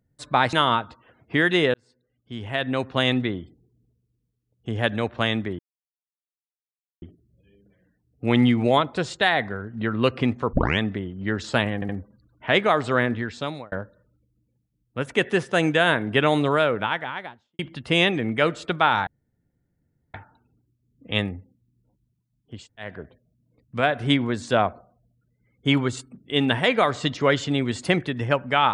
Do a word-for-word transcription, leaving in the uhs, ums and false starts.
by not. Here it is. He had no plan B. He had no plan B. When you want to stagger, you're looking for plan B. You're saying, Hagar's around here somewhere. Let's get this thing done. Get on the road. I got, I got sheep to tend and goats to buy. And he staggered. But he was, uh, he was in the Hagar situation, he was tempted to help God.